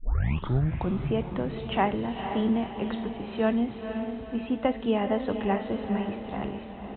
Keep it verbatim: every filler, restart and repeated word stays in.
Conciertos, charlas, cine, exposiciones, visitas guiadas o clases magistrales.